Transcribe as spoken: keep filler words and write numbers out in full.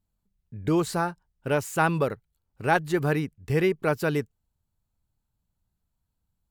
डोसा र साम्बर राज्यभरि धेरै प्रचलित